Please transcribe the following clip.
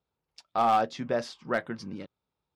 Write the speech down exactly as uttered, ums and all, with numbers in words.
uh, two best records in the N B A.